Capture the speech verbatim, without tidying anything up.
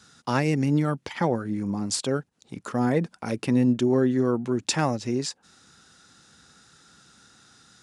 "I am in your power, you monster," he cried. "I can endure your brutalities."